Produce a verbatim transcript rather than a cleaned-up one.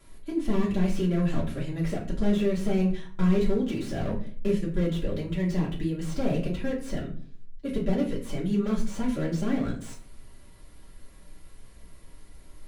In fact, I see no help for him except the pleasure of saying, "I told you so," if the bridge building turns out to be a mistake and hurts him. If it benefits him, he must suffer in silence.